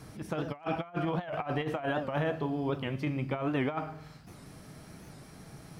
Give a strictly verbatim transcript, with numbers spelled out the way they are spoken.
सरकार का जो है आदेश आ जाता है तो वो वैकेंसी निकाल देगा।